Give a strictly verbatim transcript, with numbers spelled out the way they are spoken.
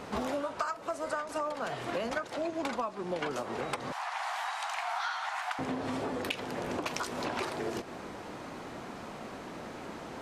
누구는 땅 파서 장사하나 해. 맨날 고구로 밥을 먹으려고 그래.